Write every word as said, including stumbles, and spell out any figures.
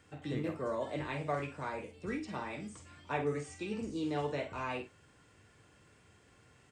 being a girl, and I have already cried three times. I wrote a scathing email that I